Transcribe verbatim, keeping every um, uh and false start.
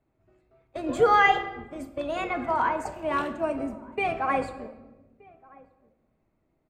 Enjoy this banana ball ice cream. I'll enjoy this big ice cream.